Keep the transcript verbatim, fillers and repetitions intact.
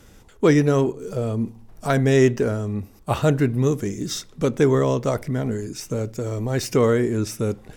Well, you know, um, I made um, a hundred movies, but they were all documentaries. That uh, my story is that